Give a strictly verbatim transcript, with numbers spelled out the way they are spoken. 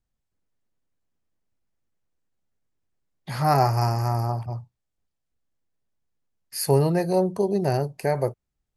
हाँ हाँ हाँ हाँ हाँ। सोनू निगम को भी ना, क्या